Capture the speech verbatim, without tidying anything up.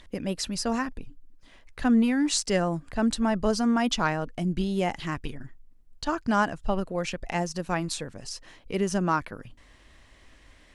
It makes me so happy. Come nearer still, come to my bosom, my child, and be yet happier. Talk not of public worship as divine service. It is a mockery.